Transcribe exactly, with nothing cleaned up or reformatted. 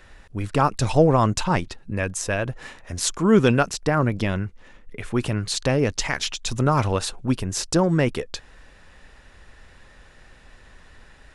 "We've got to hold on tight," Ned said, "and screw the nuts down again. If we can stay attached to the Nautilus, we can still make it."